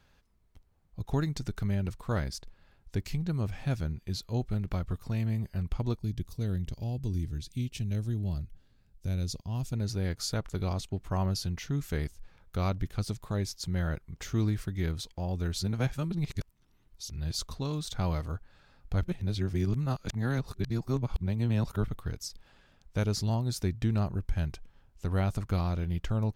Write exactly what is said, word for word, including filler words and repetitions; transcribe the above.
According to the command of Christ, the kingdom of heaven is opened by proclaiming and publicly declaring to all believers, each and every one, that as often as they accept the gospel promise in true faith, God, because of Christ's merit, truly forgives all their sin. Sin is closed, however, by hypocrites, that as long as they do not repent, the wrath of God and eternal